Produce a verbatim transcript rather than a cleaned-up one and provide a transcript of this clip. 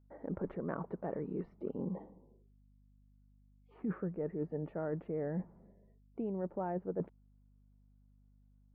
and put your mouth to better use, Dean. You forget who's in charge here, Dean replies with a